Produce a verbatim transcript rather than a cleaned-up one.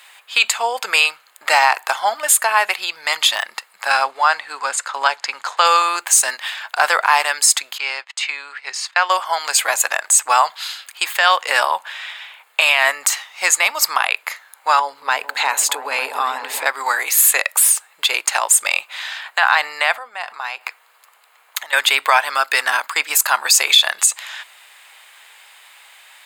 He told me that the homeless guy that he mentioned, the one who was collecting clothes and other items to give to his fellow homeless residents, well, he fell ill, and his name was Mike. Well, Mike passed away on February sixth, Jay tells me. Now, I never met Mike. I know Jay brought him up in uh, previous conversations.